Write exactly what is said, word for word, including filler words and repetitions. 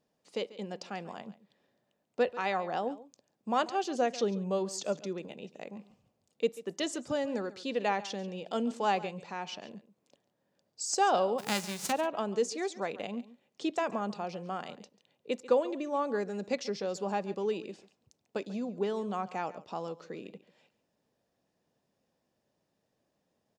fit in the timeline. But I R L, montage is actually most of doing anything. It's the discipline, the repeated action, the unflagging passion. So, as you set out on this year's writing, keep that montage in mind. It's going to be longer than the picture shows will have you believe, but you will knock out Apollo Creed.